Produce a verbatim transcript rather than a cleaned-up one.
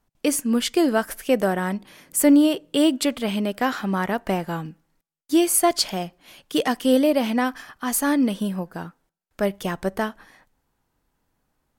اس مشکل وقت کے دوران سنیے ایک جٹ رہنے کا ہمارا پیغام۔ یہ سچ ہے کہ اکیلے رہنا آسان نہیں ہوگا، پر کیا پتہ